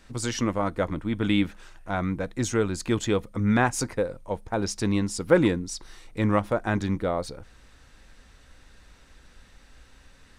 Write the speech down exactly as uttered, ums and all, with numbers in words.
position of our government. We believe um, that Israel is guilty of a massacre of Palestinian civilians in Rafah and in Gaza.